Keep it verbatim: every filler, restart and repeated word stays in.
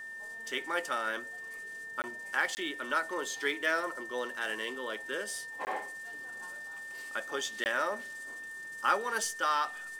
take my time. I'm actually, I'm not going straight down, I'm going at an angle like this. I push down. I want to stop